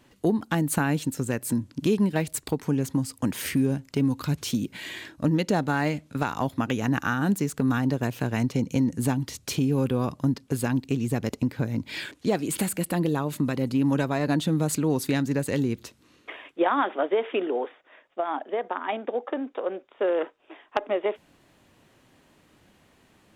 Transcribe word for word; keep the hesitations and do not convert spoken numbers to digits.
um ein Zeichen zu setzen gegen Rechtspopulismus und für Demokratie. Und mit dabei war auch Marianne Arndt, sie ist Gemeindereferentin in Sankt Theodor und Sankt Elisabeth in Köln. Ja, wie ist das gestern gelaufen bei der Demo? Da war ja ganz schön was los. Wie haben Sie das erlebt? Ja, es war sehr viel los. Es war sehr beeindruckend und äh, hat mir sehr